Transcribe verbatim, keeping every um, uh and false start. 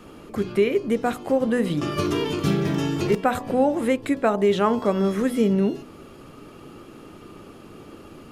Écoutez des parcours de vie, des parcours vécus par des gens comme vous et nous,